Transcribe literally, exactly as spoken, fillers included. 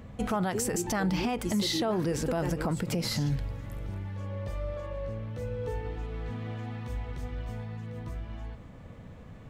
products that stand head and shoulders above the competition.